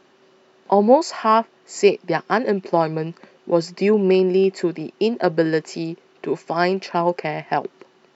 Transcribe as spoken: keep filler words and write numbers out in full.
almost half said their unemployment was due mainly to the inability to find childcare help